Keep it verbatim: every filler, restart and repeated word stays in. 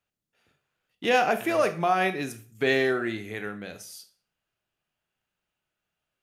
Yeah, I feel like mine is very hit or miss.